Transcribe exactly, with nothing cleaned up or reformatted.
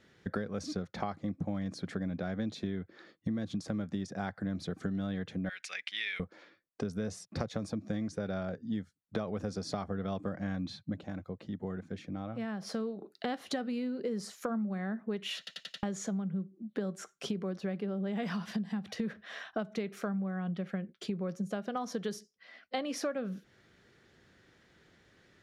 a great list of talking points, which we're going to dive into. You mentioned some of these acronyms are familiar to nerds like you. Does this touch on some things that uh, you've dealt with as a software developer and mechanical keyboard aficionado? Yeah, so F W is firmware, which as someone who builds keyboards regularly, I often have to update firmware on different keyboards and stuff. And also just any sort of